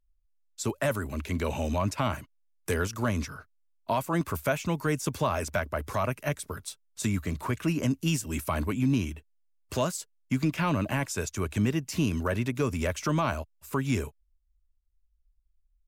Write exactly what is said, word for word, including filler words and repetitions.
so everyone can go home on time. There's Grainger, offering professional-grade supplies backed by product experts so you can quickly and easily find what you need. Plus, you can count on access to a committed team ready to go the extra mile for you.